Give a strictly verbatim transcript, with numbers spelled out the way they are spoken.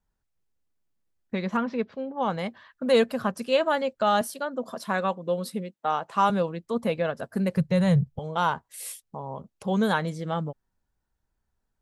되게 상식이 풍부하네. 근데 이렇게 같이 게임하니까 시간도 가- 잘 가고 너무 재밌다. 다음에 우리 또 대결하자. 근데 그때는 뭔가, 어, 돈은 아니지만